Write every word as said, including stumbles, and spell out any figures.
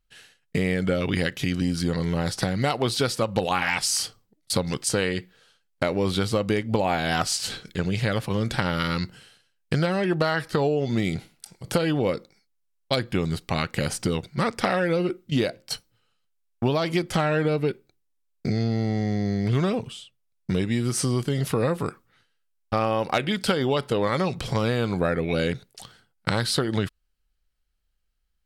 And uh, we had Kayleezy on last time. That was just a blast. Some would say that was just a big blast. And we had a fun time. And now you're back to old me. I'll tell you what, I like doing this podcast still. Not tired of it yet. Will I get tired of it? Mm, who knows? Maybe this is a thing forever. Um, I do tell you what, though, when I don't plan right away, I certainly